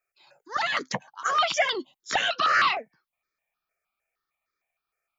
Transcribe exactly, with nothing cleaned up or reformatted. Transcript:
Lift! Ocean! Jumper!